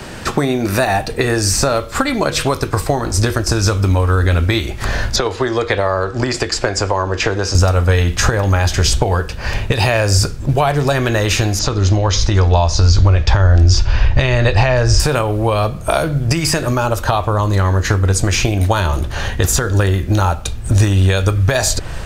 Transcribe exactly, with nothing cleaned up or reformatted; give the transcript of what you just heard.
between that is uh, pretty much what the performance differences of the motor are going to be. So if we look at our least expensive armature, this is out of a Trailmaster Sport. It has wider laminations, so there's more steel losses when it turns, and it has, you know, uh, a decent amount of copper on the armature, but it's machine wound. It's certainly not the uh, the best